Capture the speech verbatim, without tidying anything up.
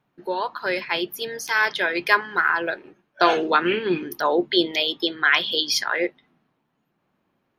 如果佢喺尖沙咀金馬倫道搵唔到便利店買汽水